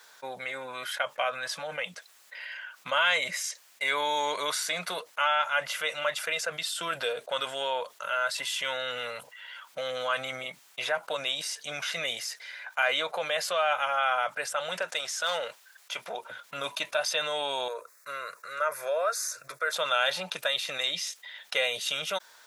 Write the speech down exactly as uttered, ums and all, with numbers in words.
meio chapado nesse momento. Mas eu, eu sinto a, a, uma diferença absurda quando eu vou assistir um, um anime japonês e um chinês. Aí eu começo a, a prestar muita atenção, tipo, no que tá sendo na voz do personagem, que tá em chinês, que é em Shinchon,